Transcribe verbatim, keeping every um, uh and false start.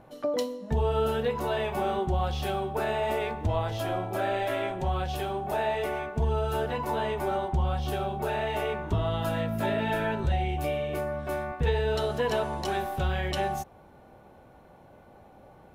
Wood and clay will wash away, wash away, wash away. Wood and clay will wash away, my fair lady. Build it up with iron and